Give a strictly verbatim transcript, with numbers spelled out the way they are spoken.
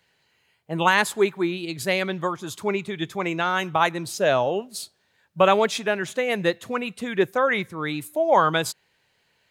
And last week we examined verses twenty-two to twenty-nine by themselves, but I want you to understand that twenty-two to thirty-three form a